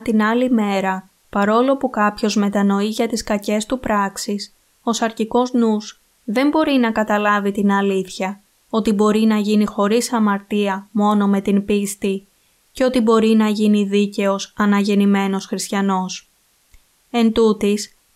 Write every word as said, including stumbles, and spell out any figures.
την άλλη μέρα, παρόλο που κάποιος μετανοεί για τις κακές του πράξεις, ο σαρκικός νους δεν μπορεί να καταλάβει την αλήθεια, ότι μπορεί να γίνει χωρίς αμαρτία μόνο με την πίστη και ότι μπορεί να γίνει δίκαιος αναγεννημένος χριστιανός. Εν τούτοις,